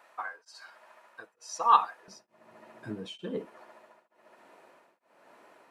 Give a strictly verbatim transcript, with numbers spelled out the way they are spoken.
at the size and the shape.